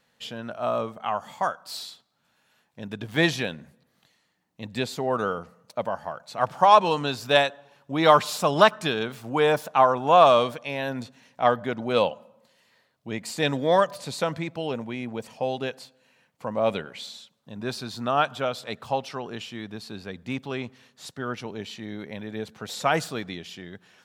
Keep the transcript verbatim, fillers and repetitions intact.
of our hearts and the division and disorder of our hearts. Our problem is that we are selective with our love and our goodwill. We extend warmth to some people and we withhold it from others. And this is not just a cultural issue, this is a deeply spiritual issue, and it is precisely the issue